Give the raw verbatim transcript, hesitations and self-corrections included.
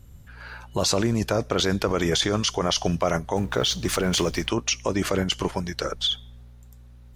La salinitat presenta variacions quan es comparen conques, diferents latituds o diferents profunditats.